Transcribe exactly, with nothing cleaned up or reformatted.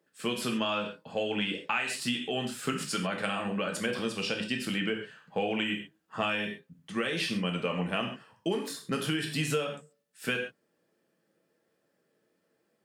vierzehn Mal Holy Iced Tea und fünfzehn Mal, keine Ahnung, um du als mehr drin ist, wahrscheinlich dir zuliebe, Holy Hydration, meine Damen und Herren. Und natürlich dieser Fett